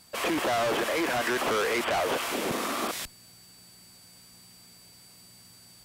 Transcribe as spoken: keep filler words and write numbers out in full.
two thousand eight hundred for eight thousand.